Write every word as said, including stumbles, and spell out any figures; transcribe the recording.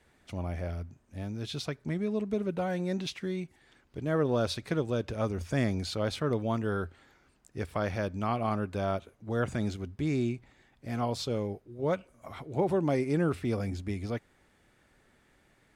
That's one I had. And it's just like maybe a little bit of a dying industry, but nevertheless, it could have led to other things. So I sort of wonder if I had not honored that, where things would be, and also what what would my inner feelings be? Because like,